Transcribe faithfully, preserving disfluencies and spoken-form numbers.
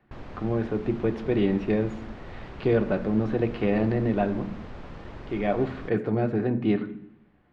Como ese tipo de experiencias que de verdad a uno se le quedan en el alma, que diga, uff, esto me hace sentir